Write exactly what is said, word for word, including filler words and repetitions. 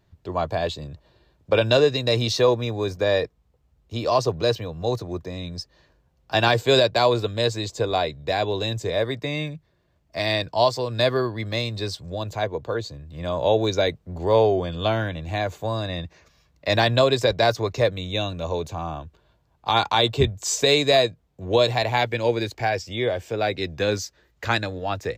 through my passion. But another thing that he showed me was that he also blessed me with multiple things. And I feel that that was the message to, like, dabble into everything and also never remain just one type of person, you know, always, like, grow and learn and have fun. And and I noticed that that's what kept me young the whole time. I, I could say that what had happened over this past year, I feel like it does kind of want to